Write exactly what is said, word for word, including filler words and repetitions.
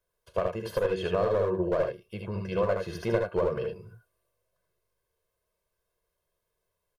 partits tradicionals a l'Uruguai i continuen existint actualment.